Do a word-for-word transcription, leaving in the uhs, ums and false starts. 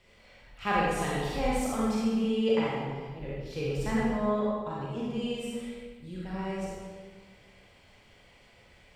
Having Sonny Kiss on T V and, you know, Jay Senegal on the Indies, you guys